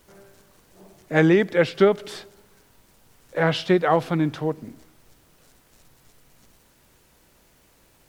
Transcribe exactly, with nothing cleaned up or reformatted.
Er lebt, er stirbt, er steht auf von den Toten.